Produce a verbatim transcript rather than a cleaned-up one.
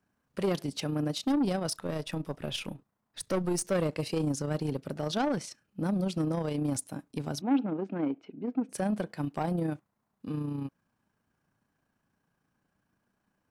Прежде чем мы начнем, я вас кое о чем попрошу. Чтобы история кофейни «Заварили» продолжалась, нам нужно новое место. И, возможно, вы знаете бизнес-центр, компанию... М-